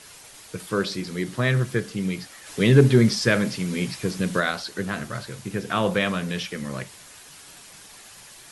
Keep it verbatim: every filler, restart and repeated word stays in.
the first season. We planned for fifteen weeks. We ended up doing seventeen weeks because Nebraska, or not Nebraska, because Alabama and Michigan were like